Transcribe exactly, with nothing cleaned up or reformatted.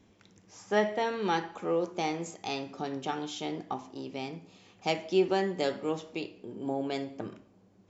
certain macro trends and conjunction of event have given the growth speed momentum